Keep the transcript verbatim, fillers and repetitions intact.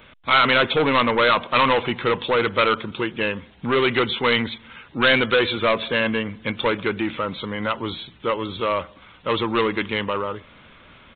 I mean, I told him on the way up, I don't know if he could have played a better complete game. Really good swings, ran the bases outstanding, and played good defense. I mean, that was that was uh, that was a really good game by Rowdy.